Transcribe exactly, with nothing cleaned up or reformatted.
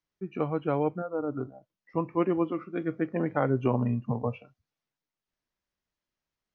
خیلی جاها جواب نداره بدن، چون طوری بزرگ شده که فکر نمی‌کرده جامعه اینطور باشه.